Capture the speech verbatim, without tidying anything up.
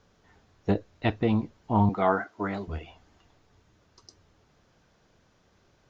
The Epping-Ongar Railway.